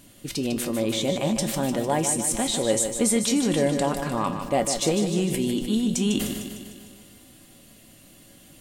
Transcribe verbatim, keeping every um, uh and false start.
Safety information and to find a licensed specialist, visit Juvederm dot com. That's J U V E D